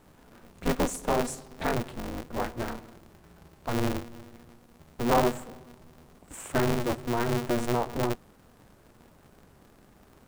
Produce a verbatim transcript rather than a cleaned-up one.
People start panicking right now. I mean, a lot of friends of mine does not want